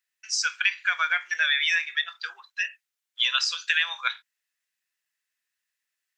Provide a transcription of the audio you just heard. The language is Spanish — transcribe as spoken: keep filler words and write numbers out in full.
se ofrezca a pagarle la bebida que menos te guste, y en azul tenemos gas.